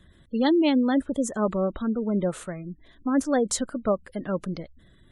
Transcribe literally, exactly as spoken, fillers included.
The young man leant with his elbow upon the window frame. Montalais took a book and opened it.